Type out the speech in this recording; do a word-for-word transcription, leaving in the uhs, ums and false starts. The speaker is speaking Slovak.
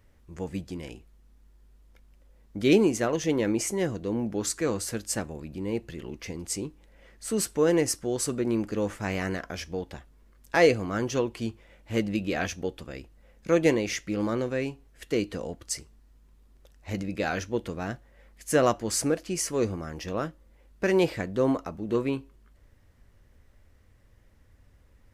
vo Vidinej. Dejiny založenia misijného domu Božského srdca vo Vidinej pri Lučenci sú spojené s pôsobením grófa Jana Ažbota a jeho manželky Hedvigy Ažbotovej, rodenej Špilmanovej v tejto obci. Hedviga Ažbotová chcela po smrti svojho manžela prenechať dom a budovy